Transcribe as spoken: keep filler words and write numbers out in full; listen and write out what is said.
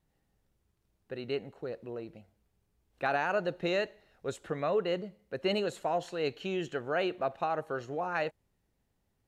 But he didn't quit believing. Got out of the pit, was promoted, but then he was falsely accused of rape by Potiphar's wife.